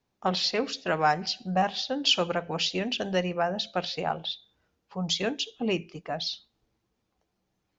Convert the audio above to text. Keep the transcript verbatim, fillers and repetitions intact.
Els seus treballs versen sobre equacions en derivades parcials, funcions el·líptiques.